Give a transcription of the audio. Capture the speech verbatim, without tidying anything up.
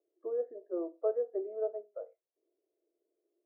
Estudios introductorios de libros de historia.